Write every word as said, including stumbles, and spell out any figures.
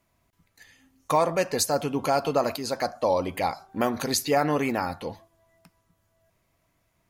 Corbett è stato educato dalla Chiesa cattolica, ma è un cristiano rinato.